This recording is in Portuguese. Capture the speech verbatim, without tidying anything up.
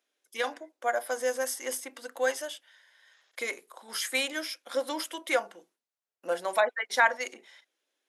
tempo para fazer esse, esse tipo de coisas que, que os filhos reduz-te o tempo, mas não vais deixar de.